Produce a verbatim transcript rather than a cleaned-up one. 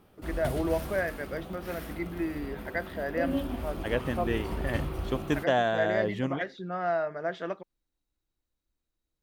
كده. والواقعي ما يبقاش مثلا تجيب لي حاجات خياليه مش حاجات هنديه. شفت انت حاجات الخياليه دي جون ويك؟ بحس انها ملهاش علاقه